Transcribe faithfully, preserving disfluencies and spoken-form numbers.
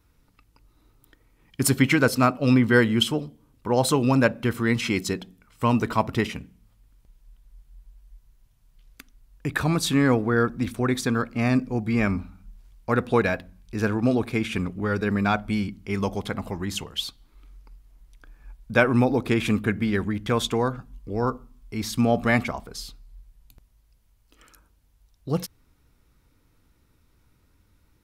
It's a feature that's not only very useful, but also one that differentiates it from the competition. A common scenario where the FortiExtender and O B M are deployed at is at a remote location where there may not be a local technical resource. That remote location could be a retail store or a small branch office. Let's